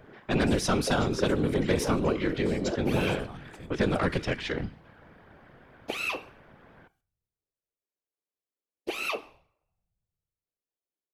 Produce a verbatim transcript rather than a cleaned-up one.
And then there's some sounds that are moving based on what you're doing within the within the architecture.